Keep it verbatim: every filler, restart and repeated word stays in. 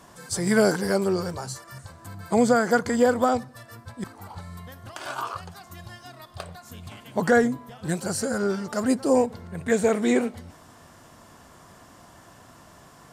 seguir agregando lo demás. Vamos a dejar que hierva. Ok, mientras el cabrito empieza a hervir,